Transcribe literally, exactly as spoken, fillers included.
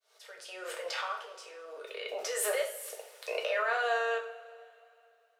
you've been talking to, does this era